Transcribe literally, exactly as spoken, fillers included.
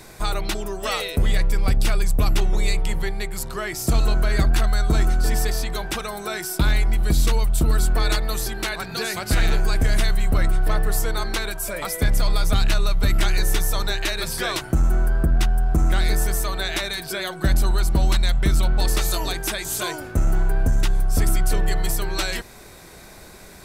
How to move the rock, yeah. We acting like Kelly's block, but we ain't giving niggas grace. Told her, babe, I'm coming late. She said she gon' put on lace. I ain't even show up to her spot. I know she mad today. My chain look like a heavyweight. Five percent I meditate. I stand tall as I elevate. Got incense on the edit J. Got incense on the edit J. I'm Gran Turismo in that Benzo, bossing up like Tay Tay. sixty-two, give me some leg.